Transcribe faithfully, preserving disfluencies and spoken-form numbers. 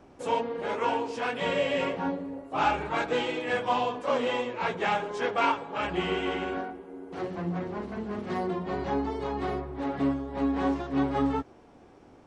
صبح روشنی فرمدین ما تویی اگرچه بهمنی.